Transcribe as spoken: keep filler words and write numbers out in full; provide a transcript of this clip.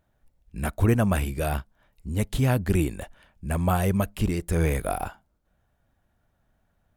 na kũrĩ na mahiga, nyeki ya green na maĩ makirĩte wega.